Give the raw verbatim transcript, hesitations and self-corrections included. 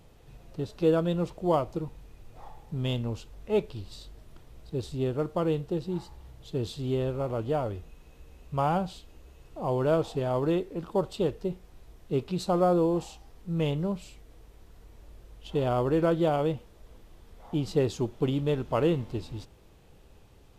Entonces queda menos cuatro menos x. Se cierra el paréntesis, se cierra la llave. Más, ahora se abre el corchete, x a la dos menos, se abre la llave y se suprime el paréntesis.